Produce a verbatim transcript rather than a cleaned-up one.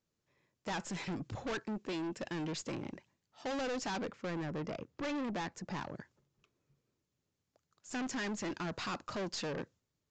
That's an important thing to understand. Whole other topic for another day. Bringing it back to power. Sometimes in our pop culture